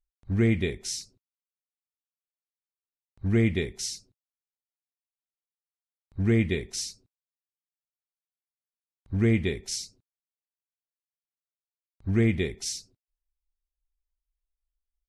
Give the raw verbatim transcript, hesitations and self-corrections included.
radix, radix, radix, radix, radix.